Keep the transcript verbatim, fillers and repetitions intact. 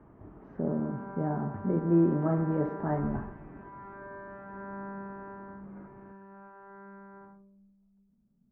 So yeah, maybe in one year's time lah.